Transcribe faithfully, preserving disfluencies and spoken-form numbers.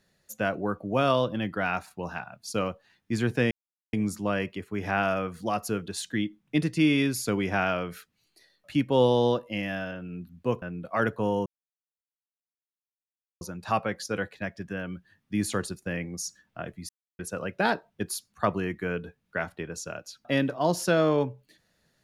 that work well in a graph will have. So these are things Things like if we have lots of discrete entities, so we have people and book and articles and topics that are connected to them, these sorts of things. Uh, if you see a data set like that, it's probably a good graph data set. And also,